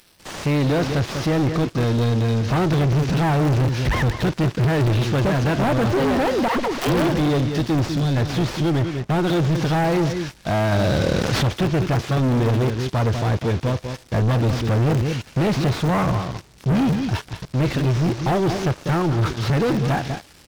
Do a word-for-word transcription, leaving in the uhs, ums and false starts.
Et là, statisticienne, écoute, le, le vendredi treize, pour toutes les treize, j'ai choisi la date. Ah, c'est une bonne date. Oui, puis il y a toute une histoire là-dessus, si tu veux, mais vendredi treize, euh, sur toutes les plateformes numériques, Spotify, peu importe, l'album est disponible. Mais ce soir, oui, mercredi onze septembre, vous allez une date.